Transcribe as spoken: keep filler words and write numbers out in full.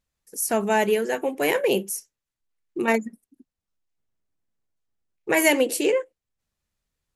Só varia os acompanhamentos. Mas, mas é mentira?